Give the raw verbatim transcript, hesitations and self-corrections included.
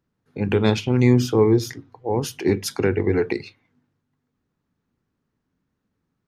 International news service lost its credibility.